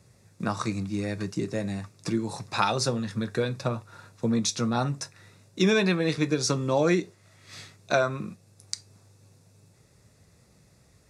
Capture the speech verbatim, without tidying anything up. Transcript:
Nach irgendwie eben die, diesen drei Wochen Pause, die ich mir gegönnt habe vom Instrument, immer wenn ich wieder so neu ähm,